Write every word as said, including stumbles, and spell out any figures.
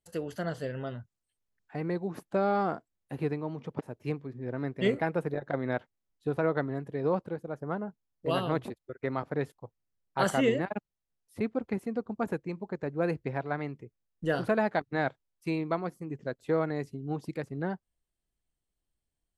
te gustan hacer, hermano? A mí me gusta, es que tengo muchos pasatiempos, sinceramente. Me ¿Sí? encanta salir a caminar. Yo salgo a caminar entre dos, tres veces a la semana, en las Wow. noches, porque es más fresco. A Así, ¿eh? caminar, sí, porque siento que es un pasatiempo que te ayuda a despejar la mente. Tú Ya. sales a caminar, sin, vamos, sin distracciones, sin música, sin nada.